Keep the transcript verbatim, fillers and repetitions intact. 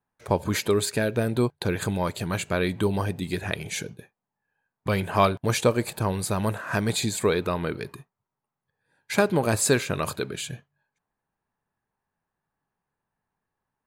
پاپوش درست کردند و تاریخ محاکمش برای دو ماه دیگه تعیین شده. با این حال مشتاقه که تا اون زمان همه چیز رو ادامه بده. شاید مقصر شناخته بشه.